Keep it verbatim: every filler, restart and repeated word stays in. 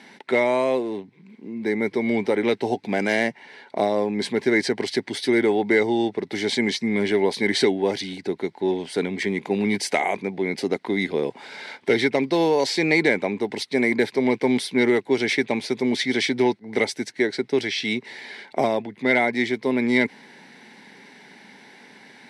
dejme tomu tadyhle toho kmene a my jsme ty vejce prostě pustili do oběhu, protože si myslíme, že vlastně když se uvaří, tak jako se nemůže nikomu nic stát nebo něco takového, jo. Takže tam to asi nejde, tam to prostě nejde v tomhletom směru jako řešit, tam se to musí řešit drasticky, jak se to řeší a buďme rádi, že to není